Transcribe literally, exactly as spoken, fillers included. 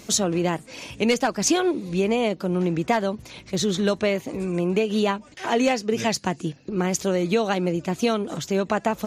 vamos a olvidar. En esta ocasión viene con un invitado, Jesús López Mindeguía, alias Brijas Pati, maestro de yoga y meditación, osteópata,